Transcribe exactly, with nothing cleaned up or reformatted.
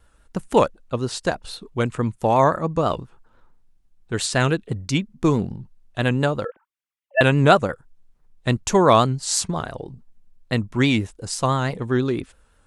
The foot of the steps went from far above. There sounded a deep boom, and another, and another, and Turan smiled and breathed a sigh of relief.